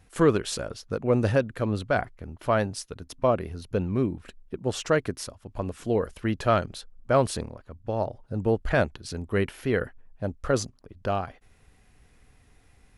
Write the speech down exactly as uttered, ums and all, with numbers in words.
further says that when the head comes back and finds that its body has been moved, it will strike itself upon the floor three times, bouncing like a ball, and will pant as in great fear, and presently die.